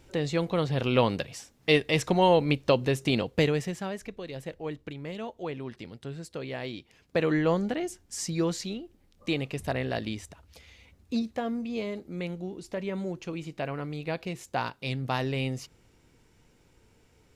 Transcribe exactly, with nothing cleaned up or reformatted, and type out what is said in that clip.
atención conocer Londres. Es, es como mi top destino, pero ese sabes que podría ser o el primero o el último, entonces estoy ahí. Pero Londres sí o sí tiene que estar en la lista. Y también me gustaría mucho visitar a una amiga que está en Valencia.